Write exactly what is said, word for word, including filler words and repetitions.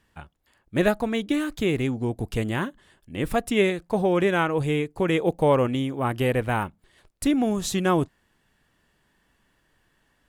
Mĩthako mĩingĩ ya kĩrĩu gũkũ Kenya nĩ ĩbatiĩ kũhũrĩra rũhĩ kũrĩ ũkoroni wa Ngeretha. Timu cina